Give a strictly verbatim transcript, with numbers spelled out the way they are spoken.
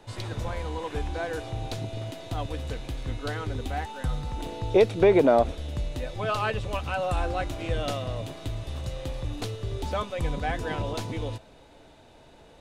See the plane a little bit better uh, with the, the ground in the background. It's big enough. Yeah, well, I just want, I, I like the, uh, something in the background to let people